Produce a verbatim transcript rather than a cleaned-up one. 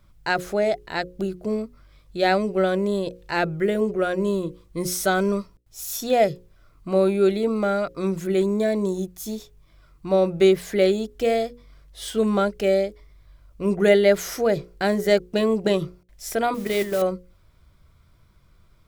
Afue, akpiku, yangloni, ablengloni, nsanu, sie, moyolima, mvlenyani iti, mobefleike, sumake, nglwelefue, anzekpengben, sramblelo.